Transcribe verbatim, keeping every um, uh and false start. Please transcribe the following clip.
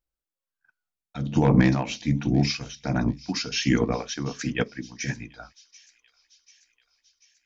Actualment els títols estan en possessió de la seva filla primogènita.